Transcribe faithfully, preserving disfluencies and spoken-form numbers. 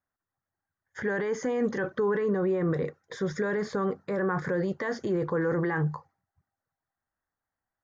Florece entre octubre y noviembre, sus flores son hermafroditas y de color blanco.